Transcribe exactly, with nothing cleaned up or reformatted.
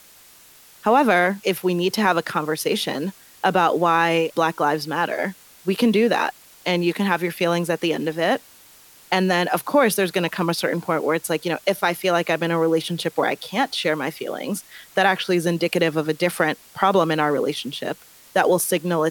However, if we need to have a conversation about why Black Lives Matter, we can do that. And you can have your feelings at the end of it. And then, of course, there's going to come a certain point where it's like, you know, if I feel like I'm in a relationship where I can't share my feelings, that actually is indicative of a different problem in our relationship that will signal